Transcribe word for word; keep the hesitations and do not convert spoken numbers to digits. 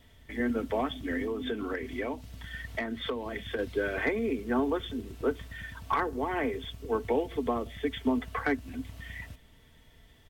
here in the Boston area was in radio. And so I said, uh, hey, you know, listen, let's, our wives were both about six months pregnant.